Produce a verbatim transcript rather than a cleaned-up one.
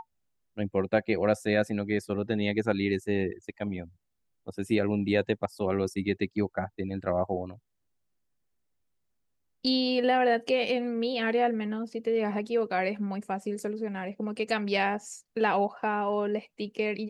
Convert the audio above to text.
No importa qué hora sea, sino que solo tenía que salir ese, ese camión. No sé si algún día te pasó algo así que te equivocaste en el trabajo o no. Y la verdad que en mi área, al menos, si te llegas a equivocar, es muy fácil solucionar. Es como que cambias la hoja o el sticker y